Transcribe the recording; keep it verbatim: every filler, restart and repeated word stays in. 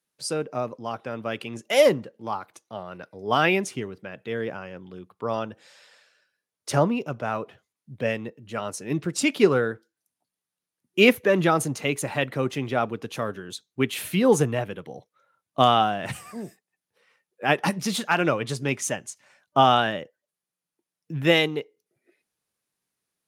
Episode of Locked On Vikings and Locked On Lions, here with Matt Derry. I am Luke Braun. Tell me about Ben Johnson. In particular, if Ben Johnson takes a head coaching job with the Chargers, which feels inevitable, uh, I, I, just, I don't know, it just makes sense. Uh, then